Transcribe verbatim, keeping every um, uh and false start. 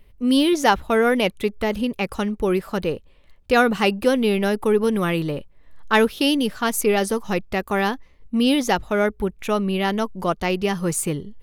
মীৰ জাফৰৰ নেতৃত্বাধীন এখন পৰিষদে তেওঁৰ ভাগ্য নিৰ্ণয় কৰিব নোৱাৰিলে আৰু সেই নিশা ছিৰাজক হত্যা কৰা মীৰ জাফৰৰ পুত্ৰ মিৰাণক গতাই দিয়া হৈছিল।